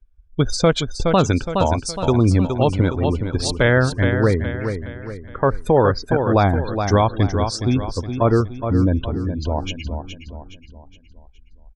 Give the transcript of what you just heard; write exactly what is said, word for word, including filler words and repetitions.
With such pleasant thoughts filling him ultimately with despair and rage, Carthoris at last dropped into a sleep of utter mental exhaustion.